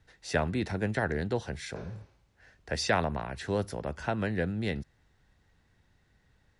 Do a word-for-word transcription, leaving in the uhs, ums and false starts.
想必他跟这儿的人都很熟。他下了马车，走到看门人面前。